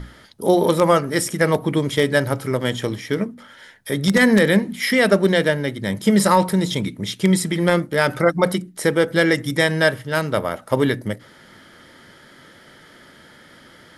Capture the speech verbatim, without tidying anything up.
O, o zaman eskiden okuduğum şeyden hatırlamaya çalışıyorum. E, gidenlerin şu ya da bu nedenle giden. Kimisi altın için gitmiş. Kimisi bilmem yani pragmatik sebeplerle gidenler falan da var. Kabul etmek.